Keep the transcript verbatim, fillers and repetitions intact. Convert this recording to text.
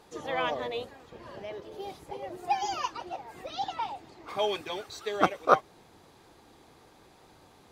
Are on, honey. You can't see it. I can see it. Cohen, don't stare at it without